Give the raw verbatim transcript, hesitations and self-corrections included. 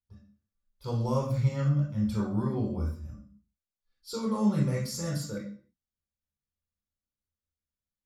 to love him and to rule with him. So it only makes sense that